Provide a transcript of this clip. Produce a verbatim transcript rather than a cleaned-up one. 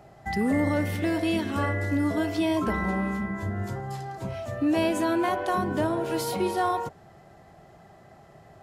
Tout refleurira, nous reviendrons. Mais en attendant, je suis en